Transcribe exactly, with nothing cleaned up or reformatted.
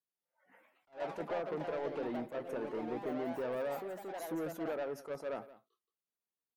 Arartekoa kontra botere inpartzial eta independentea bada, zu hezur arabezkoa zara?